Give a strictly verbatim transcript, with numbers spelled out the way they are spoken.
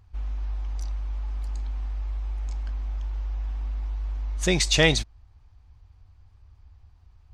Things change